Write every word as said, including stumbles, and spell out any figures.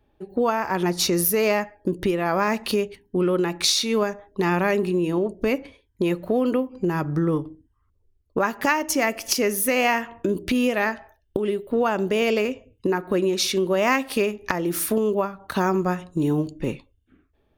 Alikuwa anachezea mpira wake ulionakishiwa na rangi nyeupe, nyekundu na bluu. Wakati akichezea mpira ulikuwa mbele na kwenye shingo yake alifungwa kamba nyeupe.